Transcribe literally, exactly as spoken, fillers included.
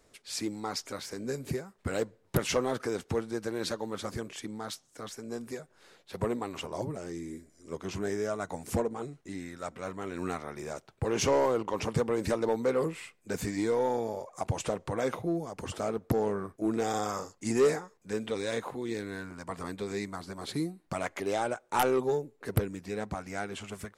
sin más trascendencia, pero hay personas que después de tener esa conversación sin más trascendencia se ponen manos a la obra y lo que es una idea la conforman y la plasman en una realidad. Por eso el Consorcio Provincial de Bomberos decidió apostar por AIJU, apostar por una idea dentro de AIJU y en el departamento de I más D más I para crear algo que permitiera paliar esos efectos